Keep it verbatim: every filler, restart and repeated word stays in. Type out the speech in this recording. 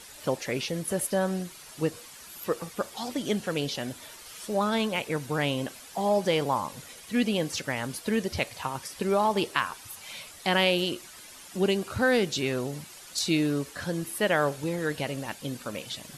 filtration system with for, for all the information flying at your brain all day long through the Instagrams, through the TikToks, through all the apps. And I would encourage you to consider where you're getting that information.